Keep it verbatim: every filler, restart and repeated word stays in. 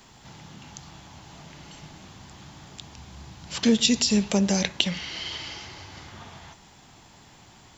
включите подарки